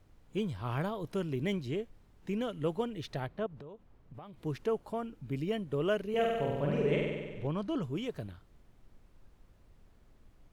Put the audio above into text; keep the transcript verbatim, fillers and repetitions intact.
ᱤᱧ ᱦᱟᱦᱟᱲᱟ ᱩᱛᱟᱹᱨ ᱞᱤᱱᱟᱹᱧ ᱡᱮ ᱛᱤᱱᱟᱹᱜ ᱞᱚᱜᱚᱱ ᱥᱴᱟᱨᱴᱟᱯ ᱫᱚ ᱵᱟᱝ ᱯᱩᱥᱴᱟᱹᱣ ᱠᱷᱚᱱ ᱵᱤᱞᱤᱭᱚᱱ ᱰᱚᱞᱟᱨ ᱨᱮᱭᱟᱜ ᱠᱳᱢᱯᱟᱱᱤ ᱨᱮ ᱵᱚᱱᱚᱫᱚᱞ ᱦᱩᱭ ᱟᱠᱟᱱᱟ ᱾